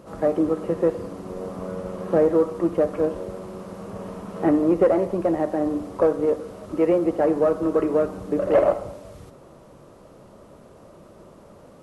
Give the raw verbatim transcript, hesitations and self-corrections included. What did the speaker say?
writing your thesis. So I wrote two chapters. And he said anything can happen because the, the range which I worked, nobody worked before.